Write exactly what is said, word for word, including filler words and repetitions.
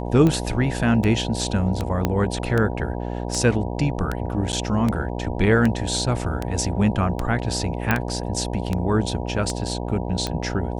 Those three foundation stones of our Lord's character settled deeper and grew stronger to bear and to suffer as he went on practicing acts and speaking words of justice, goodness, and truth.